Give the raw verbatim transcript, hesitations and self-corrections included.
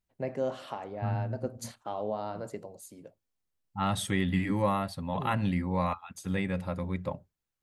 那个海呀、那个嗯潮啊那些东西的。啊，水流啊，什么暗流啊之类的，他都会懂。